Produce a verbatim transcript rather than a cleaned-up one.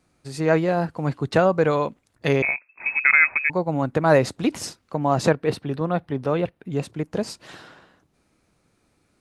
sé si habías como escuchado, pero eh, un poco como en tema de splits, como hacer split uno, split dos y, y split tres.